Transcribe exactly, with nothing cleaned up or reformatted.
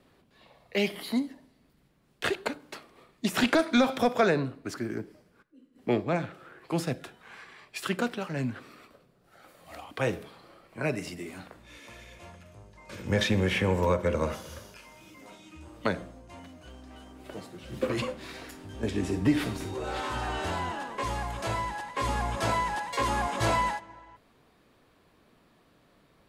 et qui tricotent. Ils tricotent leur propre laine. Parce que, bon, voilà, concept. Ils tricotent leur laine. Alors après, il y en a des idées. Hein. Merci, monsieur, on vous rappellera. Ouais. Je pense que je suis pris. Là, je les ai défoncés.